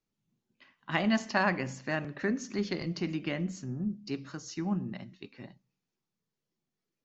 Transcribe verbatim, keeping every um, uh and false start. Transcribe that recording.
Eines Tages werden künstliche Intelligenzen Depressionen entwickeln.